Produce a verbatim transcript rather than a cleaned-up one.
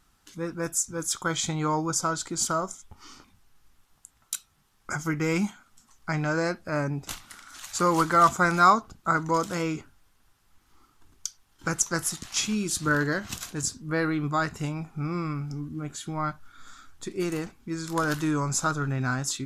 That's that's a question you always ask yourself every day. I know that, and so we're gonna find out. I bought a that's that's a cheeseburger. It's very inviting. Mmm, makes you want to eat it. This is what I do on Saturday nights.